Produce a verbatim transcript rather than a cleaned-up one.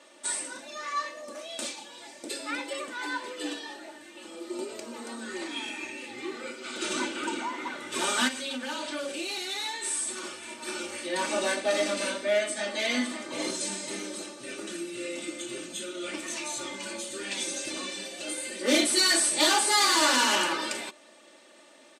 Ang ating router is kinakabahan pa rin ang mga parents natin. Princess Elsa!